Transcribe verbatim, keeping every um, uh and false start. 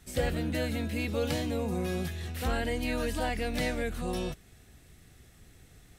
Seven billion people in the world, finding you is like a miracle.